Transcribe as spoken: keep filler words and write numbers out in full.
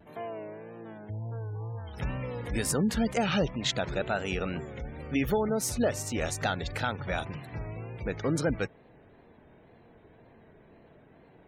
Gesundheit erhalten statt reparieren. Vivonus lässt Sie erst gar nicht krank werden. Mit unseren Be